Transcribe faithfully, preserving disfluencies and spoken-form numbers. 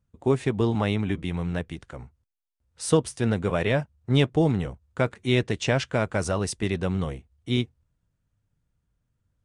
Кофе был моим любимым напитком. Собственно говоря, не помню, как и эта чашка оказалась передо мной, и